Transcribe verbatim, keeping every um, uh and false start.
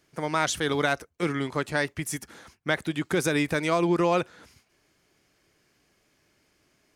a másfél órát örülünk, hogyha egy picit meg tudjuk közelíteni alulról.